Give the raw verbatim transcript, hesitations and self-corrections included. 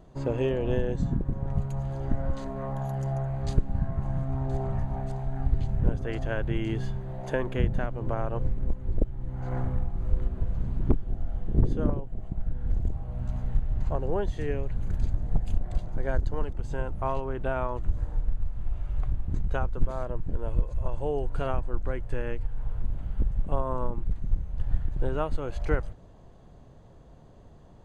So here it is. That's the H I Ds. ten K top and bottom. So on the windshield, I got twenty percent all the way down, top to bottom, and a, a hole cut off for the brake tag. Um, there's also a strip